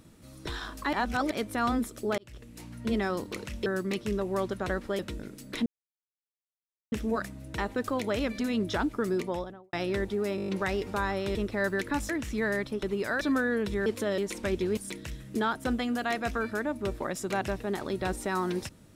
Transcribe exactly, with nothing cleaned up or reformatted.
I felt it sounds like, you know, you're making the world a better place. Kind of more ethical way of doing junk removal in a way. You're doing right by taking care of your customers. You're taking the customers. You're it's a by doing. It's not something that I've ever heard of before. So that definitely does sound